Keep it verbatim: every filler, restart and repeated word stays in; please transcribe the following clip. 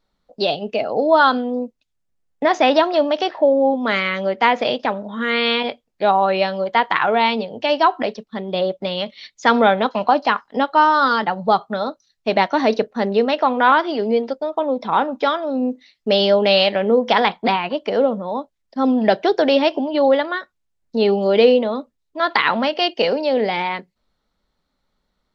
dạng kiểu um, nó sẽ giống như mấy cái khu mà người ta sẽ trồng hoa, rồi à, người ta tạo ra những cái góc để chụp hình đẹp nè, xong rồi nó còn có chọn nó có à, động vật nữa, thì bà có thể chụp hình với mấy con đó, thí dụ như tôi có, có nuôi thỏ, nuôi chó, nuôi mèo nè, rồi nuôi cả lạc đà cái kiểu rồi nữa. Hôm đợt trước tôi đi thấy cũng vui lắm á, nhiều người đi nữa. Nó tạo mấy cái kiểu như là